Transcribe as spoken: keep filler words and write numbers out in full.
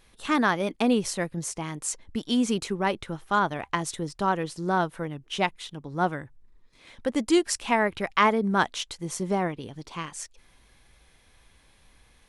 cannot in any circumstance be easy to write to a father as to his daughter's love for an objectionable lover. But the Duke's character added much to the severity of the task.